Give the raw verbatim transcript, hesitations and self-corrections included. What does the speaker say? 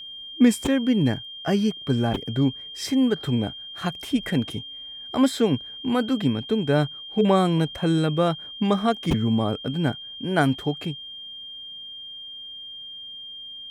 Mister ꯕꯤꯟꯅ ꯑꯌꯦꯛꯄ ꯂꯥꯏ ꯑꯗꯨ ꯁꯤꯟꯕ ꯊꯨꯡꯅ ꯍꯥꯛꯊꯤ ꯈꯟꯈꯤ ꯑꯃꯁꯨꯡ ꯃꯗꯨꯒꯤ ꯃꯇꯨꯡꯗ ꯍꯨꯃꯥꯡꯅ ꯊꯜꯂꯕ ꯃꯍꯥꯛꯀꯤ ꯔꯨꯃꯥꯜ ꯑꯗꯨꯅ ꯅꯥꯟꯊꯣꯛꯈꯤ꯫